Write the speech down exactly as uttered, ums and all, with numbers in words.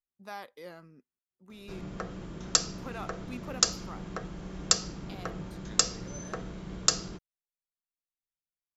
that um we put up we put up a front, and